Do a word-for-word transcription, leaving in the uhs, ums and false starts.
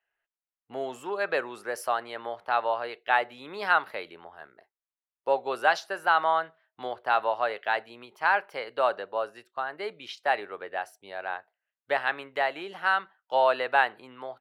موضوع به روز رسانی محتواهای قدیمی هم خیلی مهمه. با گذشت زمان محتواهای قدیمی تر تعداد بازدید کننده بیشتری رو به دست میارن. به همین دلیل هم غالباً این محتوا